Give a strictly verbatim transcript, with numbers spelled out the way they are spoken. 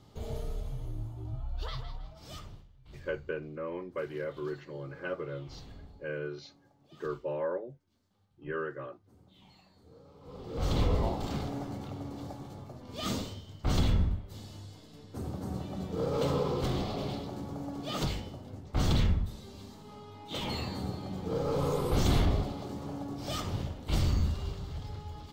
had been known by the Aboriginal inhabitants as Derbarl Yerrigan.